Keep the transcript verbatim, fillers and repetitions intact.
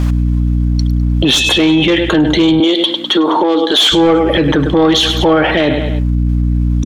The stranger continued to hold the sword at the boy's forehead.